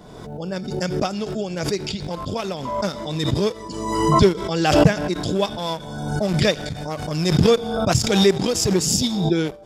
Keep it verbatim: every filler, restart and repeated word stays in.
On a mis un panneau où on avait écrit en trois langues. Un, en hébreu, deux, en latin et trois, en, en grec, en, en hébreu, parce que l'hébreu, c'est le signe de